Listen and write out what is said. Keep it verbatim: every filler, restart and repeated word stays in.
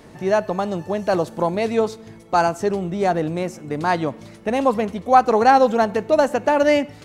tomando en cuenta los promedios para hacer un día del mes de mayo. Tenemos veinticuatro grados durante toda esta tarde